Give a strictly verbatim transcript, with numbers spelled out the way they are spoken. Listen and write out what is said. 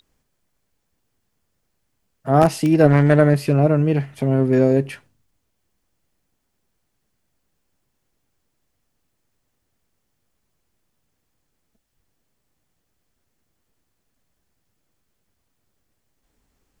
Ah, sí, también me la mencionaron, mira, se me olvidó de hecho.